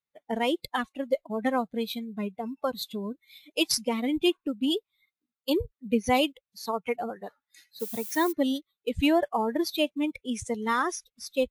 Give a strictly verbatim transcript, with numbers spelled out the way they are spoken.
right after the order operation by dump or store, it's guaranteed to be in desired sorted order. So for example, if your order statement is the last state